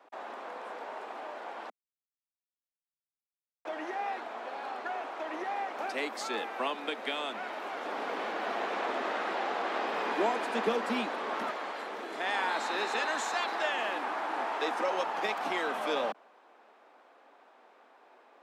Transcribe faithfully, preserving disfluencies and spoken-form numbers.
Takes it from the gun. Wants to go deep. Pass is intercepted. They throw a pick here, Phil.